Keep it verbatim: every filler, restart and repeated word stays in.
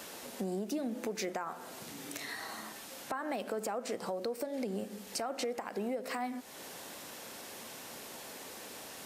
你一定不知道。把每个脚趾头都分离，脚趾打得越开，